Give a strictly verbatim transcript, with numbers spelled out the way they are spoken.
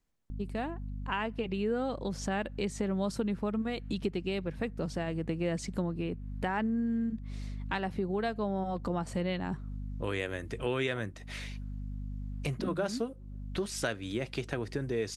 chica ha querido usar ese hermoso uniforme y que te quede perfecto, o sea, que te quede así como que tan a la figura como, como a Serena. Obviamente, obviamente. En todo Ujú. caso, ¿tú sabías que esta cuestión de